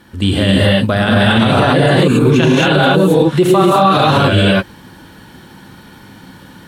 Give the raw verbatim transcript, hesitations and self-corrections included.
दी है। बयान किया है कि रोशन यादव को दिफा का कहा गया।